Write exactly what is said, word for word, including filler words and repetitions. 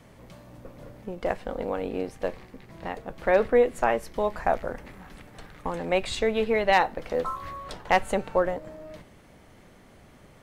You definitely want to use the that appropriate size spool cover. I want to make sure you hear that because that's important.